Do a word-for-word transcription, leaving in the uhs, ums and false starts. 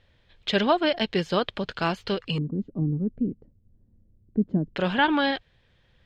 Черговий епізод подкасту English on Repeat. Під час програми